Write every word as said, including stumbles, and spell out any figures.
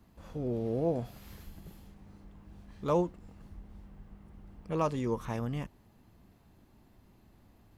โหแล้วแล้วเราจะอยู่กับใครวะเนี่ย